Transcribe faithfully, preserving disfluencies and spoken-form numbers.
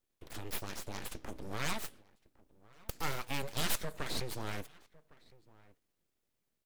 Come slash the AstroPoop Live, uh, and ask your questions live.